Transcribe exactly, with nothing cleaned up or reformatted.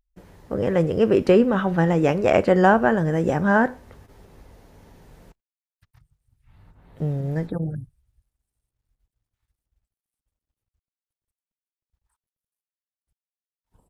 Có nghĩa là những cái vị trí mà không phải là giảng dạy trên lớp á, là người ta giảm hết. Ừ, nói chung là